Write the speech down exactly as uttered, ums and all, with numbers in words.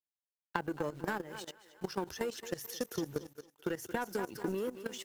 Aby go odnaleźć, muszą przejść przez trzy próby, które sprawdzą ich umiejętność